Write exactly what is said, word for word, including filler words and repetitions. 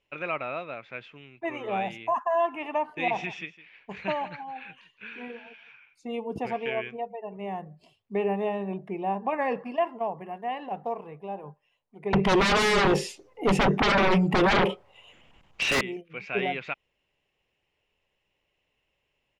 de la hora dada, o sea, es un Me pueblo digas, ahí. ¡qué Sí, gracia! sí, sí. Sí, muchas Pues qué amigas bien. mías veranean, veranean en el Pilar. Bueno, en el Pilar no, veranean en la Torre, claro, porque el Pilar es, es el pueblo interior Sí, y, pues y ahí, la, o sea,